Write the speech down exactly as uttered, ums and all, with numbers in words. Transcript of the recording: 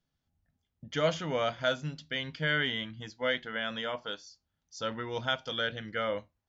Joshua hasn't been carrying his weight around the office, so we will have to let him go.